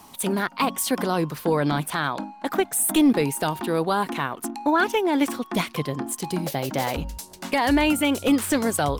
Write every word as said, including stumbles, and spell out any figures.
Getting that extra glow before a night out, a quick skin boost after a workout, or adding a little decadence to duvet day. Get amazing instant results